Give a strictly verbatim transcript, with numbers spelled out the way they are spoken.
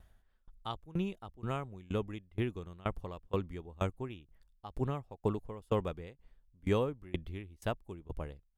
আপুনি আপোনাৰ মূল্য বৃদ্ধিৰ গণনাৰ ফলাফল ব্যৱহাৰ কৰি আপোনাৰ সকলো খৰচৰ বাবে ব্যয় বৃদ্ধিৰ হিচাপ কৰিব পাৰে।